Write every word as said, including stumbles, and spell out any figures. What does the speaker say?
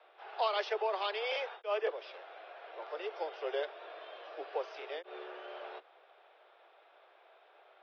آرش برهانی داده باشه. نکنی کنترل خوب با سینه